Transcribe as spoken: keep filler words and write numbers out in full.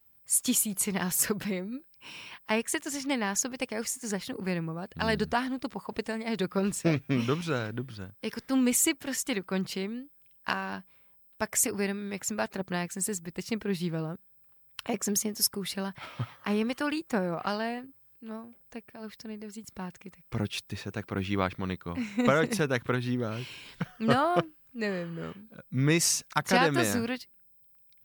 s tisíci násobím. A jak se to začne násobit, tak já už si to začnu uvědomovat, hmm. ale dotáhnu to pochopitelně až do konce. Dobře, dobře. Jako tu misi prostě dokončím a pak si uvědomím, jak jsem byla trapná, jak jsem se zbytečně prožívala a jak jsem si něco zkoušela. A je mi to líto, jo, ale no, tak ale už to nejde vzít zpátky. Tak. Proč ty se tak prožíváš, Moniko? Proč se tak prožíváš? No, nevím, no. Miss Akademie. Třeba to zúroč...